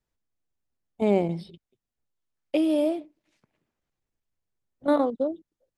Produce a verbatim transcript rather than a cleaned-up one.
Ee, ee, ne oldu?